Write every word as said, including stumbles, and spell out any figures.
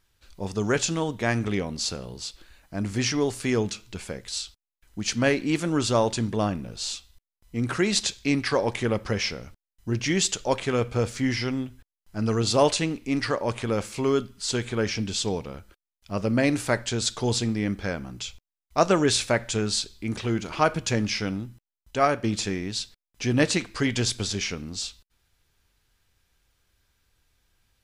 of the retinal ganglion cells and visual field defects, which may even result in blindness. Increased intraocular pressure, reduced ocular perfusion, and the resulting intraocular fluid circulation disorder are the main factors causing the impairment. Other risk factors include hypertension, diabetes, genetic predispositions,